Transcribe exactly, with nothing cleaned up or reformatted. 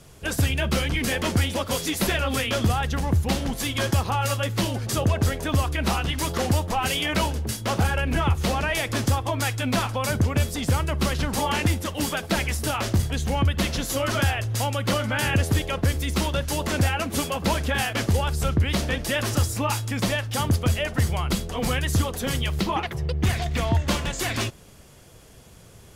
The scene I burn, you never be like Ozzy settling. Elijah a fool, see you the harder they fool. So I drink till I can hardly recall a party at all. I've had enough, why they acting tough, I'm acting up. I don't put M Cs under pressure, Ryan into all that faggot stuff. This rhyme addiction's so bad, I'ma go mad. I speak up empties for their thoughts and add them to my vocab. If life's a bitch, then death's a slut. Cause death comes for everyone, and when it's your turn, you're fucked. Let's go on a second.